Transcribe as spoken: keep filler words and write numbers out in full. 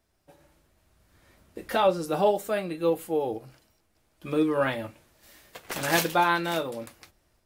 that causes the whole thing to go forward, to move around. And I had to buy another one.